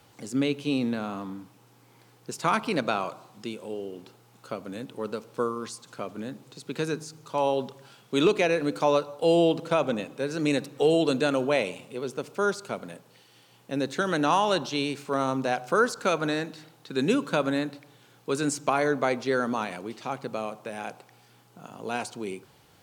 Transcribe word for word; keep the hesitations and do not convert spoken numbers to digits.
is making, um, is talking about the old covenant or the first covenant, just because it's called, we look at it and we call it old covenant. That doesn't mean it's old and done away. It was the first covenant. And the terminology from that first covenant to the new covenant was inspired by Jeremiah. We talked about that uh, last week.